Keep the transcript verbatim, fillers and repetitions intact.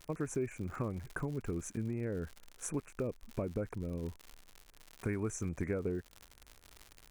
Conversation hung comatose in the air, switched up by Bechamel. They listened together.